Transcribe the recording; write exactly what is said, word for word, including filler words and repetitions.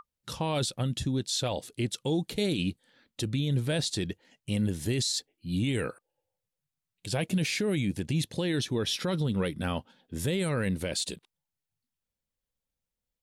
cause unto itself. It's okay to be invested in this year. Because I can assure you that these players who are struggling right now, they are invested.